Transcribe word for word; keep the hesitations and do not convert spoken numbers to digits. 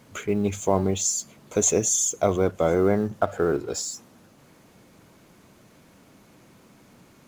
Preniformes possess a Weberian apparatus.